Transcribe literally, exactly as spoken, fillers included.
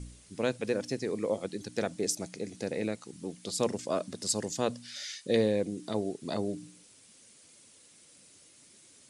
مباريات بعدين ارتيتا يقول له اقعد انت بتلعب باسمك انت لك وتصرف بتصرفات او او